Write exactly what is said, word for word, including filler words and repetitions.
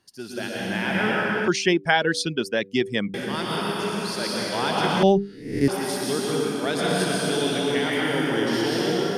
Does that matter for Shea Patterson? Does that give him confidence, psychological? Is this lurking presence of Dylan McCaffrey over his shoulder?